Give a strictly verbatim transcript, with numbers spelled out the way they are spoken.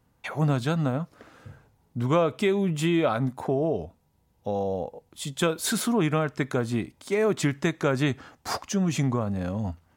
개운하지 않나요? 누가 깨우지 않고 어 진짜 스스로 일어날 때까지 깨어질 때까지 푹 주무신 거 아니에요.